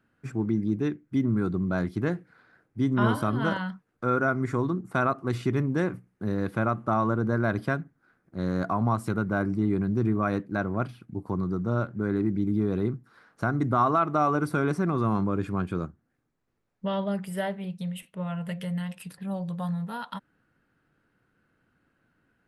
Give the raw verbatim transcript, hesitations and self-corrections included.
Bu bilgiyi de bilmiyordum belki de. Bilmiyorsan da Aa, öğrenmiş oldun. Ferhat'la Şirin de e, Ferhat dağları delerken e, Amasya'da deldiği yönünde rivayetler var. Bu konuda da böyle bir bilgi vereyim. Sen bir dağlar dağları söylesene o zaman Barış Manço'dan. vallahi güzel bilgiymiş bu arada. Genel kültür oldu bana da.